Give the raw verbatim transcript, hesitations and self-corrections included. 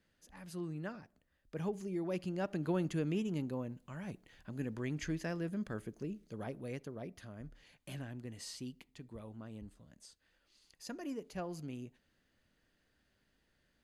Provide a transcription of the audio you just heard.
It's absolutely not. But hopefully you're waking up and going to a meeting and going, all right, I'm going to bring truth I live in perfectly, the right way at the right time, and I'm going to seek to grow my influence. Somebody that tells me